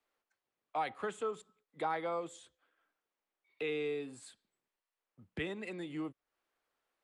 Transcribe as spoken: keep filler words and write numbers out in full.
All right, Christos Gigos is been in the U F C